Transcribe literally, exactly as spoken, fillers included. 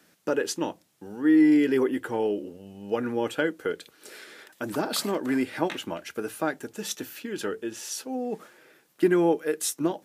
but it's not really what you call one watt output. And that's not really helped much by the fact that this diffuser is so, you know, it's not